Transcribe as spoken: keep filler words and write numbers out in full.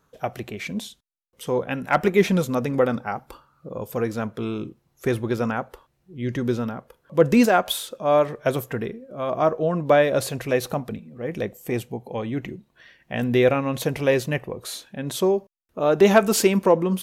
applications. So an application is nothing but an app. Uh, for example, Facebook is an app, YouTube is an app. But these apps are, as of today, uh, are owned by a centralized company, right? Like Facebook or YouTube. And they run on centralized networks. And so uh, they have the same problems